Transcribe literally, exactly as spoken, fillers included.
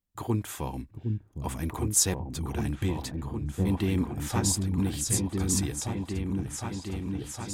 Grundform, auf ein Konzept oder ein Bild, in dem fast nichts passiert.